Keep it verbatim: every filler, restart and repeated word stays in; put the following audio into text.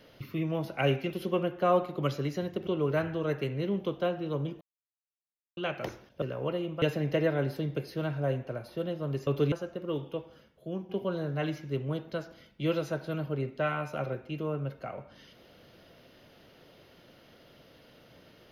Fuimos a distintos supermercados que comercializan este producto, logrando retener un total de dos mil latas. La labor y la sanitaria realizó inspecciones a las instalaciones donde se autoriza este producto, junto con el análisis de muestras y otras acciones orientadas al retiro del mercado.